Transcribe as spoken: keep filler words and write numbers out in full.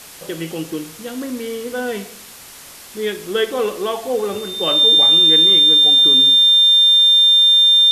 จะมีกองทุนยังไม่มีเลยนี่เลยก็เรากู้เงินก่อนก็หวังเงินนี่เงินกองทุน